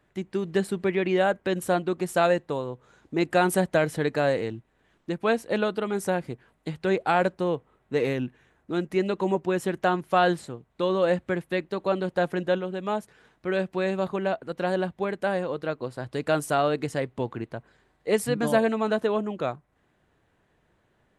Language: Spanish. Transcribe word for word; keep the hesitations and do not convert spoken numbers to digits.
actitud de superioridad pensando que sabe todo. Me cansa estar cerca de él. Después el otro mensaje. Estoy harto de él. No entiendo cómo puede ser tan falso. Todo es perfecto cuando está frente a los demás, pero después bajo la, atrás de las puertas es otra cosa. Estoy cansado de que sea hipócrita. Ese mensaje No, no mandaste vos nunca.